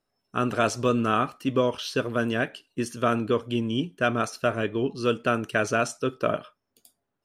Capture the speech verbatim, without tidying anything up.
András Bodnár, Tibor Cservenyák, István Görgényi, Tamás Faragó, Zoltán Kázász, Dr.